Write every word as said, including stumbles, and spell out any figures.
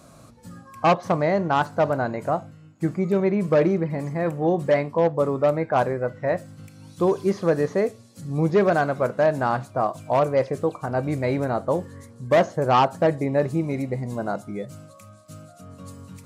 अब समय है नाश्ता बनाने का, क्योंकि जो मेरी बड़ी बहन है वो बैंक ऑफ बड़ौदा में कार्यरत है, तो इस वजह से मुझे बनाना पड़ता है नाश्ता। और वैसे तो खाना भी मैं ही बनाता हूँ, बस रात का डिनर ही मेरी बहन बनाती है।